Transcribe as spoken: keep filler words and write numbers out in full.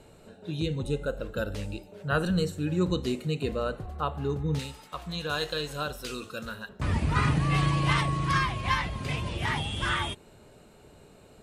तो ये मुझे कत्ल कर देंगे। नाज़रीन, इस वीडियो को देखने के बाद आप लोगों ने अपनी राय का इजहार ज़रूर करना है।